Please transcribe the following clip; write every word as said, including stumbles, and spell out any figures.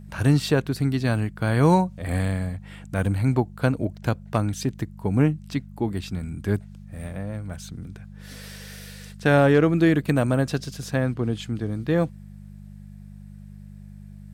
다른 씨앗도 생기지 않을까요? 에, 나름 행복한 옥탑방 시트콤을 찍고 계시는 듯. 에, 맞습니다. 자, 여러분도 이렇게 나만의 차차차 사연 보내주시면 되는데요.